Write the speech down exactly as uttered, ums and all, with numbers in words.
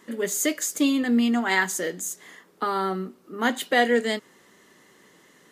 with sixteen amino acids, um, much better than